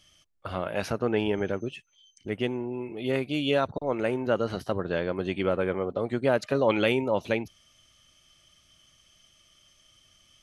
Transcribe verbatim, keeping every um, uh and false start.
हाँ, ऐसा तो नहीं है मेरा कुछ। लेकिन यह है कि ये आपको ऑनलाइन ज़्यादा सस्ता पड़ जाएगा, मजे की बात अगर मैं बताऊं, क्योंकि आजकल ऑनलाइन ऑफलाइन